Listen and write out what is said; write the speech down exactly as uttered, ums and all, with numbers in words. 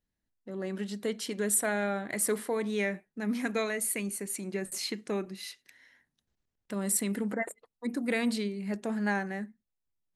Eu lembro de ter tido essa essa euforia na minha adolescência, assim, de assistir todos. Então é sempre um prazer muito grande retornar, né.